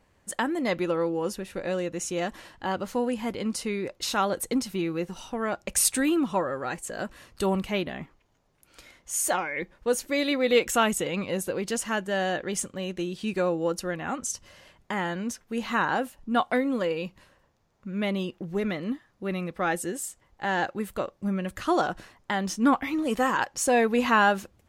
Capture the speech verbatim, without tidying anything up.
and the Nebula Awards, which were earlier this year, uh, before we head into Charlotte's interview with horror, extreme horror writer Dawn Kano. So, what's really, really exciting is that we just had uh, recently the Hugo Awards were announced, and we have not only many women winning the prizes, uh, we've got women of colour, and not only that, so we have